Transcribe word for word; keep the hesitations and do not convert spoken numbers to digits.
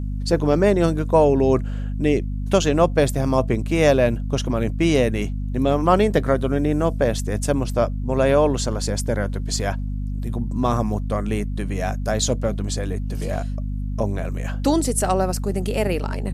Sen kun mä menin johonkin kouluun, niin tosi nopeastihan mä opin kielen, koska mä olin pieni. Niin mä, mä oon integroitunut niin nopeasti, että semmoista, mulla ei ole ollut sellaisia stereotyyppisiä niin kuin maahanmuuttoon liittyviä tai sopeutumiseen liittyviä ongelmia. Tunsit sä olevasi kuitenkin erilainen?